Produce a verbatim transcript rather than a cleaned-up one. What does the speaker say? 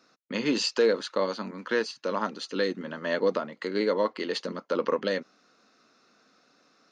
Meie ühises tegevuskavas on konkreetsete lahenduste leidmine meie kodanike kõige pakilistematele probleemidele.